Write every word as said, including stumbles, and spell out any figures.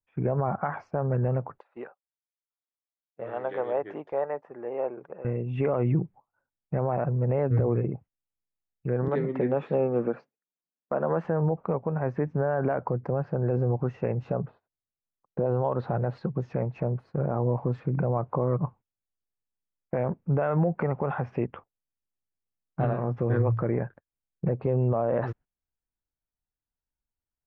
في جامعة أحسن من اللي أنا كنت فيها. يعني مم، أنا جميل جامعتي جدا. كانت اللي هي الجي أي يو، الجامعة الألمانية مم، الدولية، جيرمان جميل جدا. انترناشونال يونيفرسيتي. فأنا مثلا ممكن أكون حسيت إن أنا لأ، كنت مثلا لازم أخش عين شمس، كنت لازم أقرص على نفسي أخش عين شمس أو أخش في الجامعة القاهرة. فاهم؟ ده ممكن أكون حسيته، أنا مم، فهمت. أتذكر يعني. لكن ما